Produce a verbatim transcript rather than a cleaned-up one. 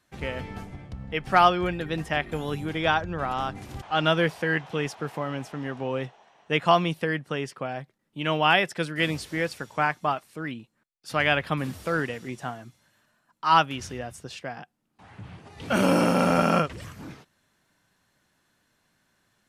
Okay. It probably wouldn't have been techable. He would have gotten rocked. Another third place performance from your boy. They call me third place Quack. You know why? It's because we're getting spirits for Quackbot three. So I got to come in third every time. Obviously, that's the strat. Ugh.